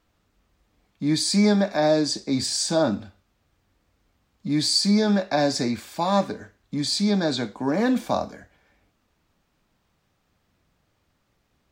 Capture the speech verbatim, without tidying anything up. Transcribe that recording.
You see him as a son. You see him as a father. You see him as a grandfather.